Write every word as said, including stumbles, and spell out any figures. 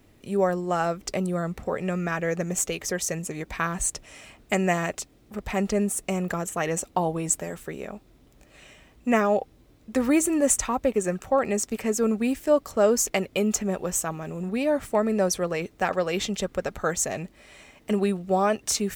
you are loved and you are important no matter the mistakes or sins of your past, and that repentance and God's light is always there for you. Now, the reason this topic is important is because when we feel close and intimate with someone, when we are forming those rela- that relationship with a person, and we want to